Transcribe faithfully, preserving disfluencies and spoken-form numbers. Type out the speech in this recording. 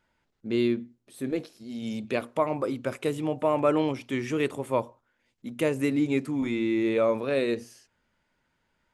Mais ce mec, il perd pas un ba- il perd quasiment pas un ballon, je te jure, il est trop fort. Il casse des lignes et tout. Et en vrai,